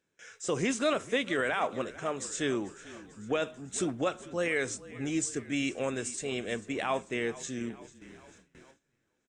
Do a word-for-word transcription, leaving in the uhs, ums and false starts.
So he's going to figure it out when it comes to what to what players needs to be on this team and be out there to